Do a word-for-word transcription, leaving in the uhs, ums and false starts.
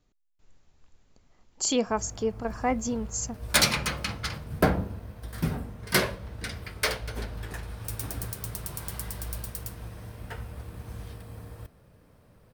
чеховские проходимцы